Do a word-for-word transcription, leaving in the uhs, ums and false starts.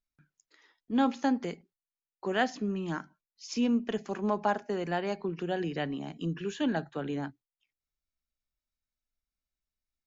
No obstante, Khorasmia siempre formó parte del área cultural iraní, incluso en la actualidad.